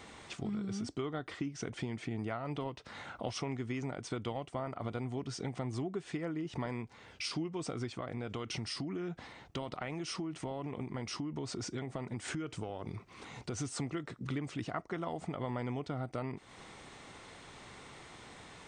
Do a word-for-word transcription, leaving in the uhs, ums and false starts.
Ich wurde, mhm. es ist Bürgerkrieg seit vielen, vielen Jahren dort auch schon gewesen, als wir dort waren. Aber dann wurde es irgendwann so gefährlich. Mein Schulbus, also ich war in der deutschen Schule dort eingeschult worden und mein Schulbus ist irgendwann entführt worden. Das ist zum Glück glimpflich abgelaufen, aber meine Mutter hat dann